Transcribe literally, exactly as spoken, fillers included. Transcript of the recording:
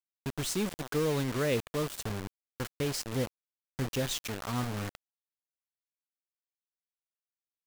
He perceived the girl in gray close to him, her face lit, her gesture onward.